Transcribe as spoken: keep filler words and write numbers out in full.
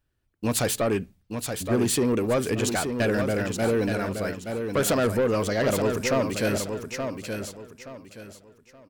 once I started, once I started really seeing what it was, it just got better and better and better. And then I was like, first time I ever voted, I was like, I got to vote for Trump because, because, because, because.